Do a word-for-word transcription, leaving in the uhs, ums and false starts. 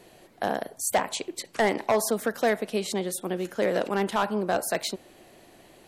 uh, statute. And also for clarification, I just want to be clear that when I'm talking about section